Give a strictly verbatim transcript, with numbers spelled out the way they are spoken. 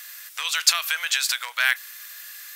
Those are tough images to go back.